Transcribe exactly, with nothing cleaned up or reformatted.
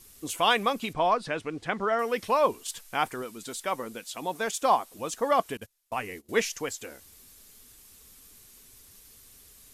Fine Monkey Paws has been temporarily closed after it was discovered that some of their stock was corrupted by a wish twister.